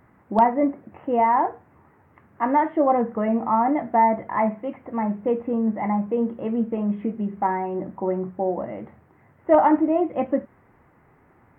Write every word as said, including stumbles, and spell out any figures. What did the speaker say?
wasn't clear. I'm not sure what was going on, but I fixed my settings and I think everything should be fine going forward. So on today's episode,